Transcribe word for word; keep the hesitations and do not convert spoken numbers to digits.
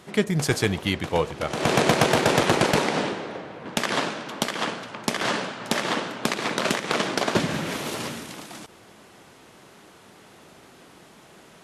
και την τσετσενική υπηκότητα.